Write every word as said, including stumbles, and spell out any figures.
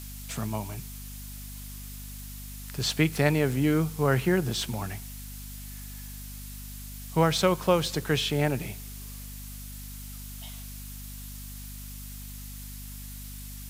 for a moment to speak to any of you who are here this morning, who are so close to Christianity.